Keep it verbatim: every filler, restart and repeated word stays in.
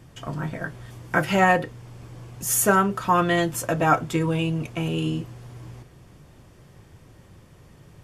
on my hair. I've had some comments about doing a